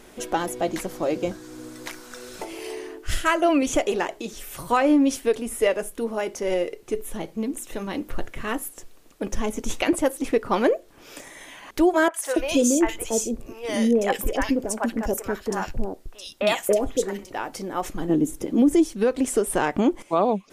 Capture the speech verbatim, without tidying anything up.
Spaß bei dieser Folge. Hallo Michaela, ich freue mich wirklich sehr, dass du heute dir Zeit nimmst für meinen Podcast und heiße dich ganz herzlich willkommen. Du warst für mich, mich als ich, als ich mir die ersten Gedanken-Podcast gemacht habe, die erste Kandidatin auf meiner Liste, muss ich wirklich so sagen. Wow.